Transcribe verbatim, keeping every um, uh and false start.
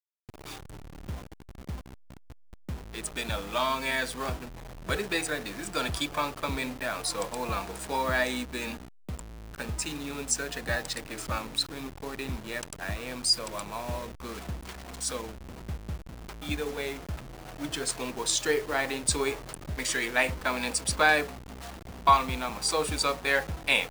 It's been a long ass run, but it's basically like this. It's gonna keep on coming down. So hold on, before I even continue and such, I gotta check if I'm screen recording. Yep, I am, so I'm all good. So either way, we just gonna go straight right into it. Make sure you like, comment, and subscribe. Follow me on my socials up there, and